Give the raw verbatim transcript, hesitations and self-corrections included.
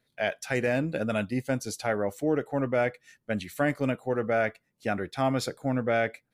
at tight end. And then on defense is Tyrell Ford at cornerback, Benji Franklin at quarterback, Keandre Thomas at cornerback,